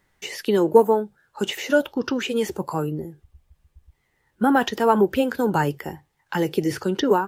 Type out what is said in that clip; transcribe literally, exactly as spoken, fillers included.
Skinął głową, choć w środku czuł się niespokojny. Mama czytała mu piękną bajkę, ale kiedy skończyła,